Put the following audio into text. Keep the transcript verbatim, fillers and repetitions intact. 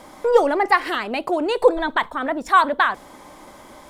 อยู่แล้วมันจะหายไหมคุณนี่คุณกำลังปัดความรับผิดชอบหรือเปล่า